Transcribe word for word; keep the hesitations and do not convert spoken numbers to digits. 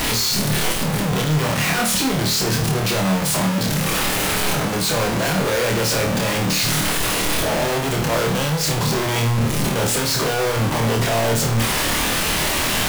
You don't have to, this is the general fund. Um, and so in that way, I guess I thank all of the departments, including, you know, fiscal and public health and